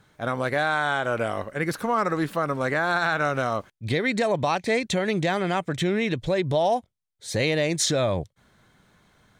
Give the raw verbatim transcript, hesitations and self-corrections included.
And I'm like, I don't know. And he goes, come on, it'll be fun. I'm like, I don't know. Gary Dell'Abate turning down an opportunity to play ball? Say it ain't so.